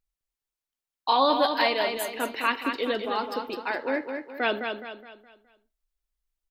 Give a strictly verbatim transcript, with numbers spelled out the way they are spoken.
All of the All items, items come packaged in a box with the artwork from, from